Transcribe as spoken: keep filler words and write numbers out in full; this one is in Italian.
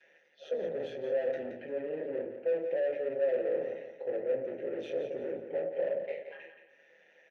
Sono considerati i pionieri del pop punk in Italia, con eventi più recenti del pop punk.